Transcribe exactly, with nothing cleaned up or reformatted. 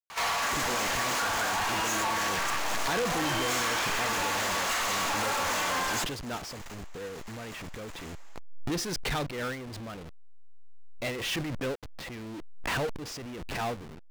people on council have, even though I don't believe billionaires should ever get handed. It's just not something the money should go to. This is Calgarians' money, and it should be built to help the city of Calgary.